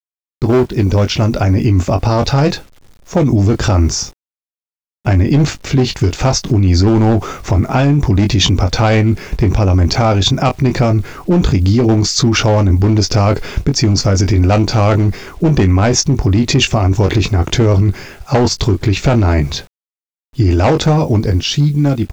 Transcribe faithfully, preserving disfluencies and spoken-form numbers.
Droht in Deutschland eine Impfapartheid? Von Uwe Kranz. Eine Impfpflicht wird fast unisono von allen politischen Parteien, den parlamentarischen Abnickern und Regierungszuschauern im Bundestag bzw. den Landtagen und den meisten politisch verantwortlichen Akteuren ausdrücklich verneint. Je lauter und entschiedener die